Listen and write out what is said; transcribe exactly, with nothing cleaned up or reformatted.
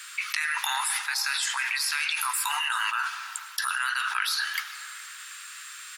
It then off message when reciting a phone number to another person.